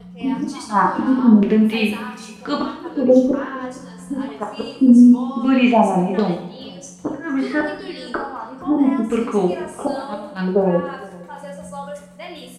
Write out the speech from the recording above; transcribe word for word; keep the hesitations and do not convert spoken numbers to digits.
누구든지 끄박끄고 물이잖아요. Muito lindo. Por